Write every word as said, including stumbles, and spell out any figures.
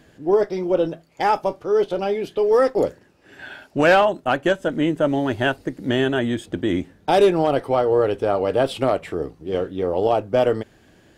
working with a half a person I used to work with. Well, I guess that means I'm only half the man I used to be. I didn't want to quite word it that way. That's not true. You're, you're a lot better man.